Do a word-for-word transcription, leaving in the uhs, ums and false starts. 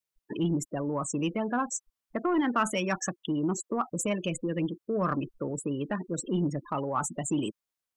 ihmisten luo siliteltäväksi. Ja toinen taas ei jaksa kiinnostua ja selkeästi jotenkin kuormittuu siitä, jos ihmiset haluaa sitä silittää.